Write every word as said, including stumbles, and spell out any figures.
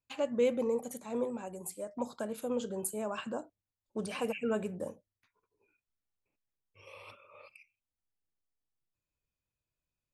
لك باب ان انت تتعامل مع جنسيات مختلفة، مش جنسية واحدة. ودي حاجة حلوة جدا.